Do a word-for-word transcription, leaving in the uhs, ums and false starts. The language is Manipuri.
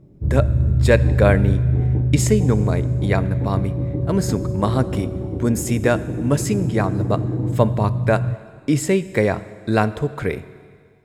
ꯗ ꯖꯠꯒꯥꯔꯅꯤ ꯏꯁꯩ ꯅꯣꯡꯃꯥꯏ ꯌꯥꯝꯅ ꯄꯥꯝꯃꯤ ꯑꯃꯁꯨꯡ ꯃꯍꯥꯛꯀꯤ ꯄꯨꯟꯁꯤꯗ ꯃꯁꯤꯡ ꯌꯥꯝꯂꯕ ꯐꯝꯄꯥꯛꯇ ꯏꯁꯩ ꯀꯌꯥ ꯂꯥꯟꯊꯣꯛꯈ꯭ꯔꯦ꯫